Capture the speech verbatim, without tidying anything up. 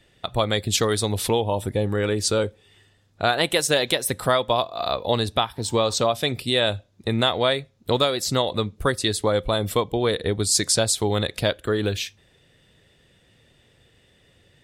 by making sure he's on the floor half the game, really. So uh, and it gets the, it gets the crowd uh, on his back as well. So I think, yeah, in that way, although it's not the prettiest way of playing football, it, it was successful and it kept Grealish.